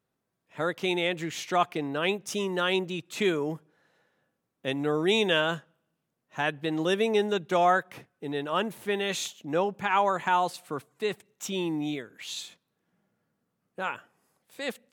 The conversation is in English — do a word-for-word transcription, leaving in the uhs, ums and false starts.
Hurricane Andrew struck in nineteen ninety-two, and Norina had been living in the dark in an unfinished, no-power house for fifteen years. Yeah, fifteen